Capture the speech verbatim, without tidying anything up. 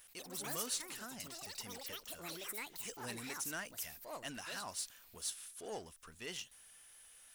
It was most kind to Timmy Tiptoes. It lent him its nightcap, and the house was full of provision.